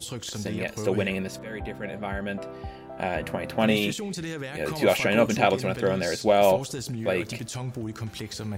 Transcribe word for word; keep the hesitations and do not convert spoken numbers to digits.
Så yeah, still winning in this very different environment uh, in twenty twenty. You know, the two Australian Open titles want to throw in there as well. Like,